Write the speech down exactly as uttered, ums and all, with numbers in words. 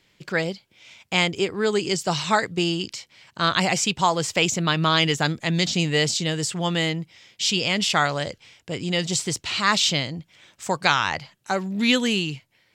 sacred, and it really is the heartbeat. Uh, I, I see Paula's face in my mind as I'm, I'm mentioning this, you know, this woman, she and Charlotte, but, you know, just this passion for God, a really